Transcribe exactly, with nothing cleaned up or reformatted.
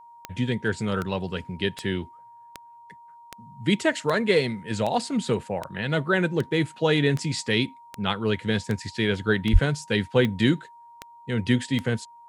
I do think there's another level they can get to. V TEC's run game is awesome so far, man. Now, granted, look, they've played N C State. Not really convinced N C State has a great defense. They've played Duke. You know, Duke's defense